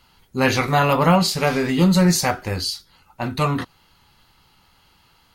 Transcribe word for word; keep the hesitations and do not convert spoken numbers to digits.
La jornada laboral serà de dilluns a dissabtes, amb torn